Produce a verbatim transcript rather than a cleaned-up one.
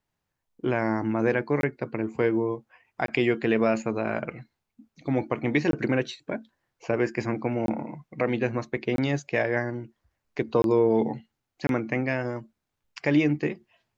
la madera correcta para el fuego, aquello que le vas a dar, como para que empiece la primera chispa, sabes que son como ramitas más pequeñas que hagan que todo se mantenga caliente